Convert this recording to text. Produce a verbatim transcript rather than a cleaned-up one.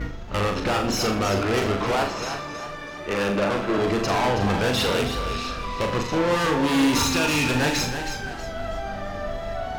I've gotten some uh, great requests, and I hope we will get to all of them eventually. But before we study the next